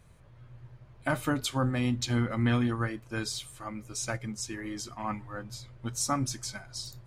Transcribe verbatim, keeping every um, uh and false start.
Efforts were made to ameliorate this from the second series onwards, with some success.